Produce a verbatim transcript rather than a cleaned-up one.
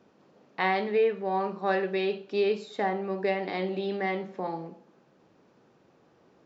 Anne Wong Holloway, K Shanmugam and Lee Man Fong